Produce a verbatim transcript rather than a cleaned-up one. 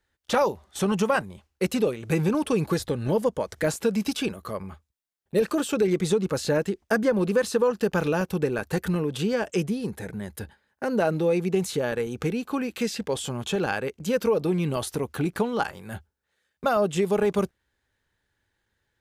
Ciao, sono Giovanni e ti do il benvenuto in questo nuovo podcast di Ticinocom. Nel corso degli episodi passati abbiamo diverse volte parlato della tecnologia e di Internet, andando a evidenziare i pericoli che si possono celare dietro ad ogni nostro click online. Ma oggi vorrei portare